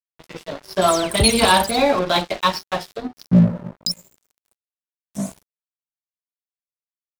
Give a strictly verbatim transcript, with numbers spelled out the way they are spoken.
So if any of you out there would like to ask questions,